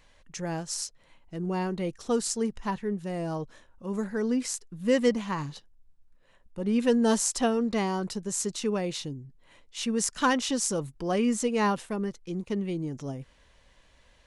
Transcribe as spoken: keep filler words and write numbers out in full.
dress and wound a closely patterned veil over her least vivid hat. But even thus toned down to the situation, she was conscious of blazing out from it inconveniently.